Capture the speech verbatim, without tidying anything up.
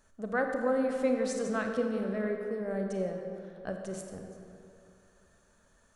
The breadth of one of your fingers does not give me a very clear idea of distance.